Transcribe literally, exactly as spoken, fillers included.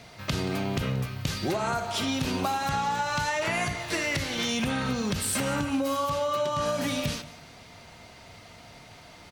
わきまえているつもり